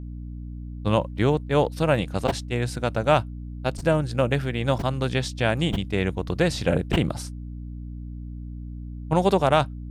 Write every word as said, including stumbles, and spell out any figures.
その両手を空にかざしている姿が、タッチダウン時のレフェリーのハンドジェスチャーに似ていることで知られています。このことから、